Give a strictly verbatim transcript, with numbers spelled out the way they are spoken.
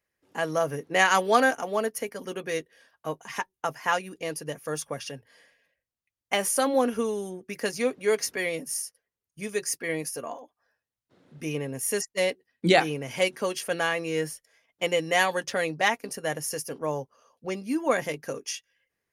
I love it. Now I wanna I wanna take a little bit of ho of how you answered that first question. As someone who because your your experience, you've experienced it all, being an assistant, Yeah. being a head coach for nine years, and then now returning back into that assistant role. When you were a head coach